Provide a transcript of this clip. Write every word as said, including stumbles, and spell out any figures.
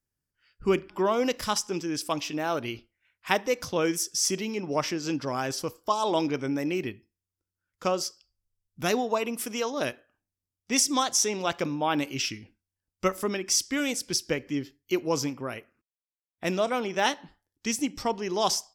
who had grown accustomed to this functionality, had their clothes sitting in washers and dryers for far longer than they needed, because they were waiting for the alert. This might seem like a minor issue, but from an experience perspective, it wasn't great. And not only that, Disney probably lost